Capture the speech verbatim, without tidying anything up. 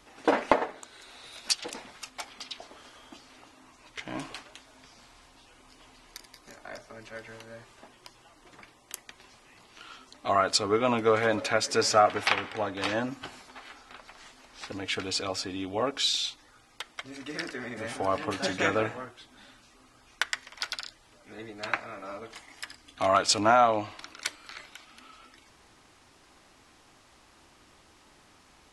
Okay. Yeah, iPhone charger over there. Alright, so we're going to go ahead and test this out before we plug it in. So make sure this L C D works. Just give it to me, man. Before I put it together. Maybe not, I don't know. Alright, so now